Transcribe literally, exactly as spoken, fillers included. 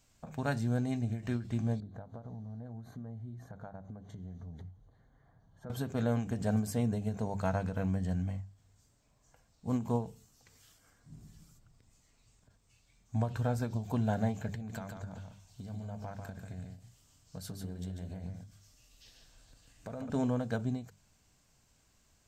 पूरा जीवन ही निगेटिविटी में बीता, पर उन्होंने उसमें ही सकारात्मक चीज़ें ढूंढी। सबसे पहले उनके जन्म से ही देखें तो वो कारागृह में जन्मे। उनको मथुरा से गोकुल लाना ही कठिन काम था, यमुना पार करके वसुदेव जी ले गए, परंतु उन्होंने कभी नहीं